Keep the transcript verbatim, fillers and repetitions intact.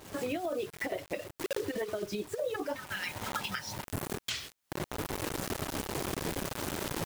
ように軽くすると実によく働きました。